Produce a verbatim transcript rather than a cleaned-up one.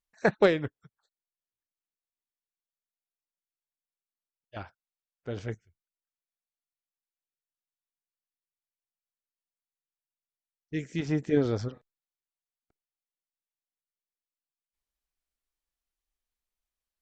Bueno, ya, perfecto. Sí, sí, sí, tienes razón.